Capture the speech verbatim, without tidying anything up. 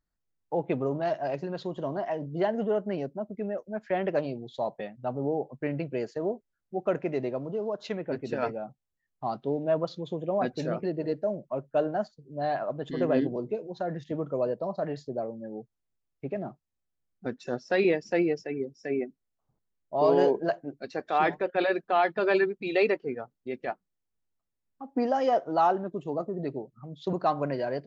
Okay bro, मैं actually मैं सोच रहा हूँ ना, डिजाइन की जरूरत नहीं है उतना, क्योंकि मैं मैं फ्रेंड का ही वो शॉप है जहाँ पे वो प्रिंटिंग प्रेस है, वो वो करके दे देगा मुझे, वो अच्छे में करके दे अच्छा। देगा। हाँ, तो मैं बस वो सोच रहा हूँ आज प्रिंटिंग अच्छा। के लिए दे देता हूँ, और कल ना मैं अपने छोटे हम्म भाई को हम्म। बोल के वो सारा डिस्ट्रीब्यूट करवा देता हूँ सारे रिश्तेदारों में वो। ठीक है ना। अच्छा, सही है सही है सही है सही है। और तो ल, अच्छा, कार्ड सुनो। का कलर कार्ड का कलर भी पीला ही रखेगा ये क्या? हाँ, पीला या लाल में कुछ होगा, क्योंकि देखो हम शुभ काम करने जा रहे हैं,